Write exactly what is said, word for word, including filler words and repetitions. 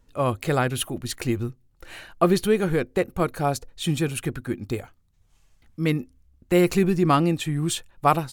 og kaleidoskopisk klippet. Og hvis du ikke har hørt den podcast, synes jeg, du skal begynde der. Men da jeg klippede de mange interviews, var der